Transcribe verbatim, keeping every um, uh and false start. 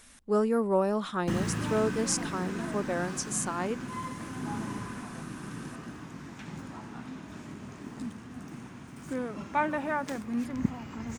Will your Royal Highness throw this kind forbearance aside? 그 빨래 해야 돼. 문 좀 더.